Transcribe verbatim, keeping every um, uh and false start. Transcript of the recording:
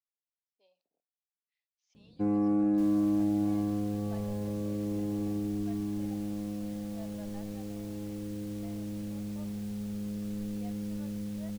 Sí, sí, yo pienso lo mismo porque varias veces yo digo, igual quisiéramos perdonar también el, el equivoco y a veces se nos olvida